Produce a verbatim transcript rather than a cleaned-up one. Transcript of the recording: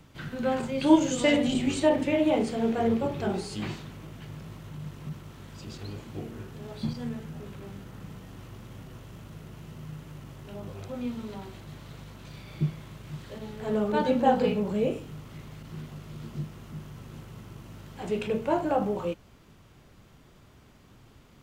douze, seize, dix-huit, ça ne fait rien, ça n'a pas d'importance. six. six à neuf couple. Alors six à neuf couple. Alors au premier moment. Euh, Alors le départ de bourrée. Avec le pas de la bourrée.